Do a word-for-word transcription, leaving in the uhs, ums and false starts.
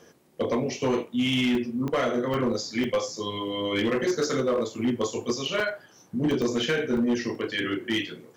Потому что и любая договоренность либо с Европейской солидарностью, либо с ОПЗЖ будет означать дальнейшую потерю рейтинга.